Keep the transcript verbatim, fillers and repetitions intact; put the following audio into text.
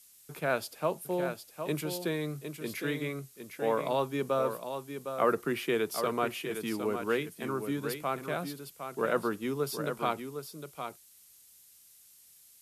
podcast helpful, podcast helpful interesting, interesting, intriguing, intriguing, or all of the above, all of the above, I would appreciate it so much if you so would rate and review this podcast wherever you listen to podcasts.